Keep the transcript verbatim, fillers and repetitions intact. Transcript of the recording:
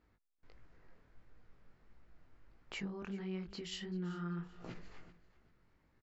черная тишина